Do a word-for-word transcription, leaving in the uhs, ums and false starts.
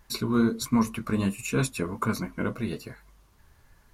если вы сможете принять участие в указанных мероприятиях.